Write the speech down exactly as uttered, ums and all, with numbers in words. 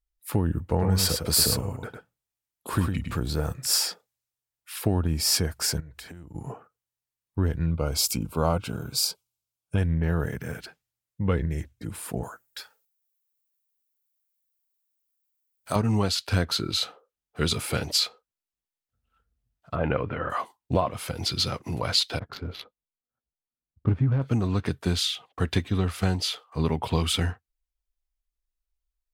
For your bonus, bonus episode, episode, Creepy presents forty-six and two, written by Steve Rogers and narrated by Nate Dufort. Out in West Texas, there's a fence. I know there are a lot of fences out in West Texas. But if you happen to look at this particular fence a little closer,